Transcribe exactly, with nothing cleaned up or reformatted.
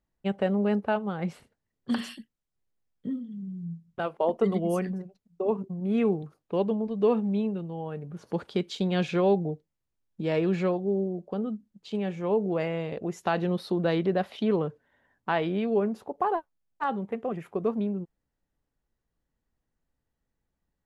até não aguentar mais. Hum, Na que volta no delícia. ônibus, a gente dormiu, todo mundo dormindo no ônibus, porque tinha jogo. E aí o jogo, quando tinha jogo, é o estádio no sul da ilha da fila. Aí o ônibus ficou parado um tempão, a gente ficou dormindo